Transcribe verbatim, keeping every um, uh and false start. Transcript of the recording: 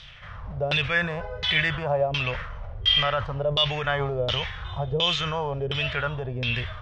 దానిపైనే టీడీపీ హయాంలో నారా చంద్రబాబు నాయుడు గారు ఆ హౌస్ను నిర్మించడం జరిగింది.